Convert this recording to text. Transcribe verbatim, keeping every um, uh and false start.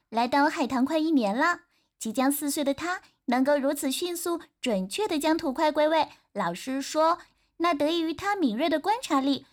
来到海棠快一年了，即将四岁的他能够如此迅速准确地将土块归位，老师说那得益于他敏锐的观察力